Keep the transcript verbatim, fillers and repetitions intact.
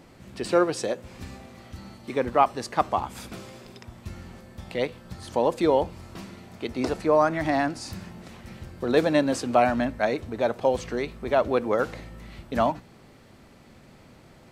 To service it, you got to drop this cup off. Okay, it's full of fuel. Get diesel fuel on your hands. We're living in this environment, right? We got upholstery, we got woodwork, you know.